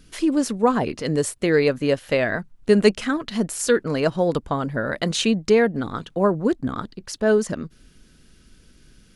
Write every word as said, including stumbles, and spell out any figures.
If he was right in this theory of the affair, then the Count had certainly a hold upon her, and she dared not or would not expose him.